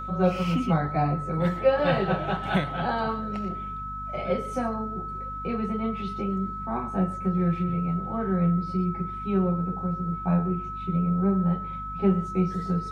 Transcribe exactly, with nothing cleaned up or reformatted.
Up from the smart guy, so we're good. um, so it was an interesting process because we were shooting in order, and so you could feel over the course of the five weeks of shooting in room that because the space was so